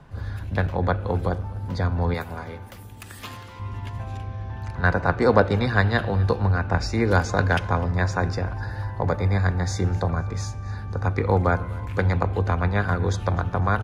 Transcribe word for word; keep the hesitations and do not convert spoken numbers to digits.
dan obat-obat jamu yang lain. Nah, tetapi obat ini hanya untuk mengatasi rasa gatalnya saja. Obat ini hanya simptomatis, tetapi obat penyebab utamanya harus teman-teman